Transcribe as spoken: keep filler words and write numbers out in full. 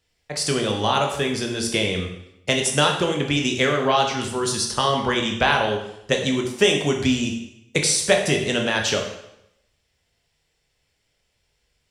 doing a lot of things in this game, and it's not going to be the Aaron Rodgers versus Tom Brady battle that you would think would be expected in a matchup.